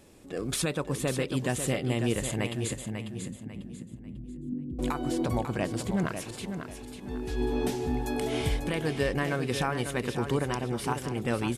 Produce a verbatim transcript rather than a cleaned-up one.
sve to oko sebe i da se ne mire sa nekim ako se to mogu vrednostima nazvati. Pregled najnovih dešavanja iz sveta kulture, naravno sastavni deo vizije